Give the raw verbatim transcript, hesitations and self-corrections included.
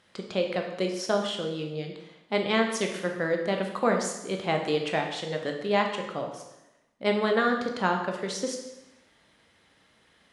to take up the Social Union, and answered for her that of course it had the attraction of the theatricals, and went on to talk of her sister